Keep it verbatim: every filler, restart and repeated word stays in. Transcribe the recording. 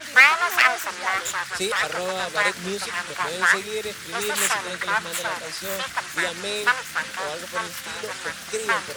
Sí, arroba Baret Music, me pueden seguir, escribirme si quieren que les mande la canción vía mail o algo por el estilo, escriban por